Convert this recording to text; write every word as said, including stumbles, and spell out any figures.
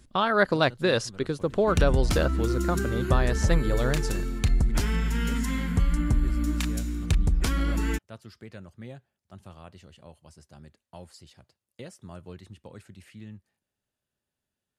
I recollect this because the poor devil's death was accompanied by a singular incident. Dazu später noch mehr, dann verrate ich euch auch, was es damit auf sich hat. Erstmal wollte ich mich bei euch für die vielen